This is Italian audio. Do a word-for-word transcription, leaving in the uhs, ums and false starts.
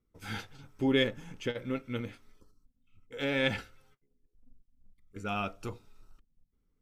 Pure, cioè, non, non è... Eh, esatto.